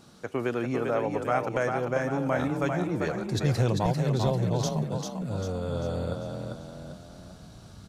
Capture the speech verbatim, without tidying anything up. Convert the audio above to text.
We willen hier en daar wel wat water bij de wijn doen, maar niet wat jullie willen. Het is niet helemaal in dezelfde boodschap.